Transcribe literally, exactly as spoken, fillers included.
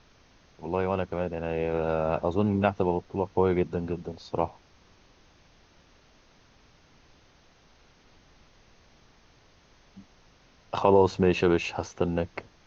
والله وانا كمان يعني آه، اظن انها هتبقى بطوله قويه جدا جدا الصراحه. خلاص ماشي يا باشا، هستناك.